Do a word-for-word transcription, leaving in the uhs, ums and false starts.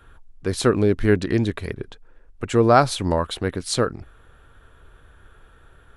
They certainly appeared to indicate it, but your last remarks make it certain.